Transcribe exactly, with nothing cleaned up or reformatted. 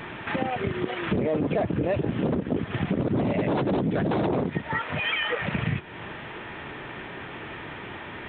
Again, catching it. Yeah, catching it.